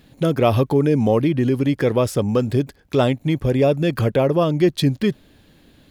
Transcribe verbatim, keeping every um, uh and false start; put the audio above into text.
ના ગ્રાહકોને મોડી ડિલિવરી કરવા સંબંધિત ક્લાયન્ટની ફરિયાદને ઘટાડવા અંગે ચિંતિત